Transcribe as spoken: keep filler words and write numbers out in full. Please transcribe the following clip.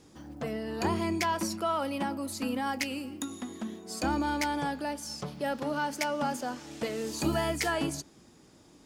Lähen taas kooli nagu sinagi, sama vana klass ja puhas lauasahtel suvel sai